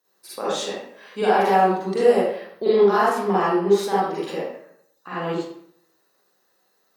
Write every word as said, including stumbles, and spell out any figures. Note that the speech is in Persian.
باشه یا اگرم بوده اونقدر ملموس نبوده که الان